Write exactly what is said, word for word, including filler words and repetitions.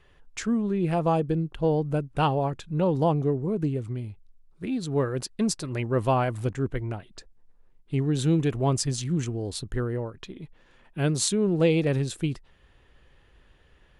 Truly have I been told that thou art no longer worthy of me." These words instantly revived the drooping knight. He resumed at once his usual superiority, and soon laid at his feet